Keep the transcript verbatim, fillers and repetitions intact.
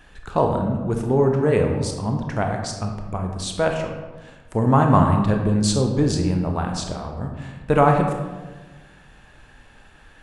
Cullen, with Lord Railes on the tracks up by the special, for my mind had been so busy in the last hour that I have